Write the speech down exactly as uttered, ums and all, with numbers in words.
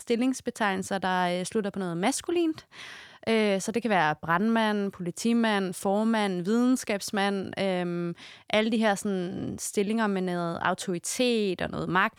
stillingsbetegnelser, der øh, slutter på noget maskulint. Øh, så det kan være brandmand, politimand, formand, videnskabsmand. Øh, alle de her sådan, stillinger med noget autoritet og noget magt,